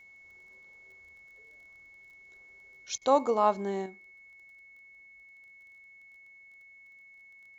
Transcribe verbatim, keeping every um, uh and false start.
что главное